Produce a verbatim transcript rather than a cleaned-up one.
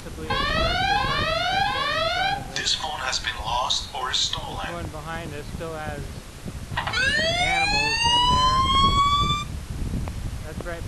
This phone has been lost or is stolen. The one behind us still has animals in there. That's right.